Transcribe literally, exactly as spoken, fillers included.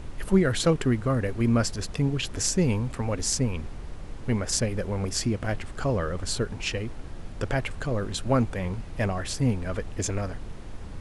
If we are so to regard it, we must distinguish the seeing from what is seen. We must say that when we see a patch of color of a certain shape, the patch of color is one thing, and our seeing of it is another.